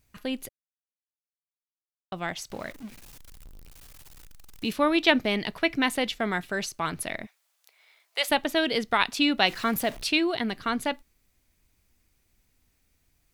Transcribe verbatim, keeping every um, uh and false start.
athletes of our sport. Before we jump in, a quick message from our first sponsor. This episode is brought to you by Concept two and the Concept